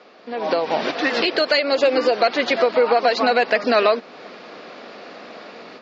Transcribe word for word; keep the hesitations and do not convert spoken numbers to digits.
w domu. I tutaj możemy zobaczyć i popróbować nowe technologie.